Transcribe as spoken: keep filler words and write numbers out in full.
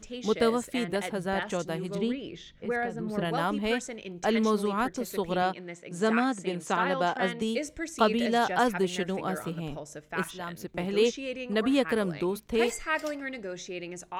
मुतवफ़ी दस हज़ार चौदह हिजरी। इसका दूसरा नाम है अल-मौज़ूआत अस-सुग़रा। ज़माद बिन सालबा अज़दी कबीला अज़द शुनुआ से हैं। इस्लाम से पहले नबी अकरम दोस्त थे।